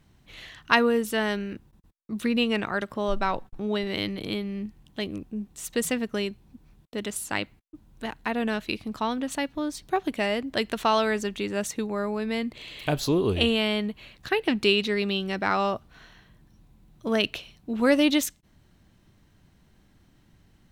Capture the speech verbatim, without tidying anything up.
I was um reading an article about women in, like, specifically the disciples. I don't know if you can call them disciples. You probably could. Like the followers of Jesus who were women. Absolutely. And kind of daydreaming about, like, were they just